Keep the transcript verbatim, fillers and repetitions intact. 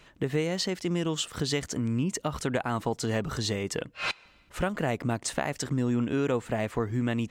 De V S heeft inmiddels gezegd niet achter de aanval te hebben gezeten. Frankrijk maakt vijftig miljoen euro vrij voor humanitaire